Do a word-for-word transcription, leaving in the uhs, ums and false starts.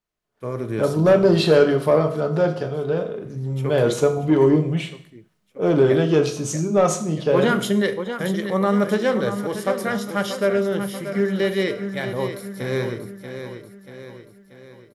Doğru Ya diyorsun. bunlar ne işe yarıyor falan filan derken öyle Çok iyi. meğersem bu bir oyunmuş. Çok iyi. Öyle öyle Ya, gelişti. Sizin nasıl hocam hikaye? şimdi önce onu anlatacağım da o satranç taşlarının figürleri yani o e,